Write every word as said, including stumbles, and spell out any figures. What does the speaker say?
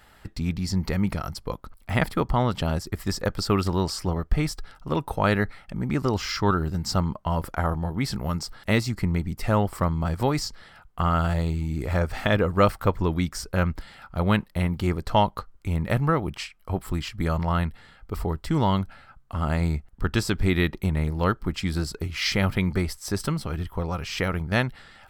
Deities and Demigods book. I have to apologize if this episode is a little slower paced, a little quieter, and maybe a little shorter than some of our more recent ones. As you can maybe tell from my voice, I have had a rough couple of weeks. Um, I went and gave a talk in Edinburgh, which hopefully should be online before too long. I participated in a LARP which uses a shouting-based system, so I did quite a lot of shouting then.